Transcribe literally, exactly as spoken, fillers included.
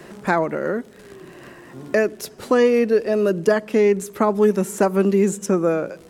powder. It played in the decades, probably the seventies to the